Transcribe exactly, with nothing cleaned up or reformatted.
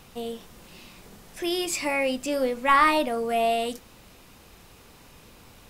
Please hurry, do it right away.